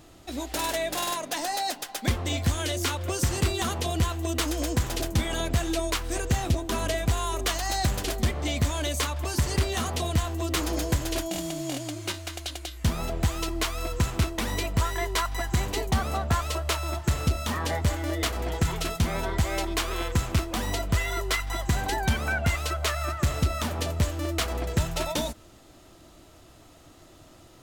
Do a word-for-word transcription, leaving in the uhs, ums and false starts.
फुकारे मार दे मिट्टी खाने सप सिरियां तो नप दूं बिना गल्लों फिर दे फुकारे मार दे मिट्टी खाने सप सिरियां तो नप दूं